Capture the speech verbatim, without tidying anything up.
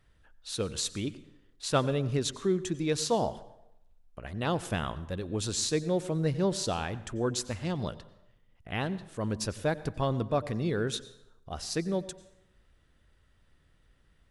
so to speak, summoning his crew to the assault. But I now found that it was a signal from the hillside towards the hamlet, and, from its effect upon the buccaneers, a signal to